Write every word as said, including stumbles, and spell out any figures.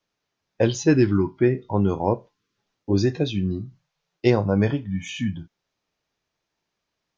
Elle s'est développée en Europe, aux États-Unis et en Amérique du Sud.